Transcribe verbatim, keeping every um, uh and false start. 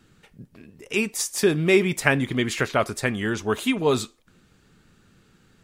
eight to maybe ten, you can maybe stretch it out to ten years, where he was